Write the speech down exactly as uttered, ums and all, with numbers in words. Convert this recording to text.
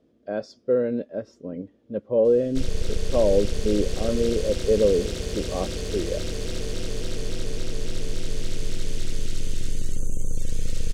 Aspern-Essling, Napoleon recalled the army of Italy to Austria.